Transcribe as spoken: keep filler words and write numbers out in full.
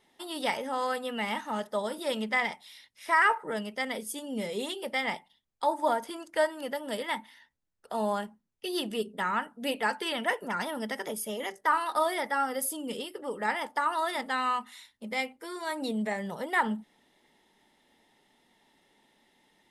như vậy thôi, nhưng mà hồi tối về người ta lại khóc, rồi người ta lại suy nghĩ, người ta lại overthinking, người ta nghĩ là ồ, cái gì việc đó việc đó tuy là rất nhỏ nhưng mà người ta có thể sẽ rất to ơi là to, người ta suy nghĩ cái vụ đó là to ơi là to, người ta cứ nhìn vào nỗi lầm.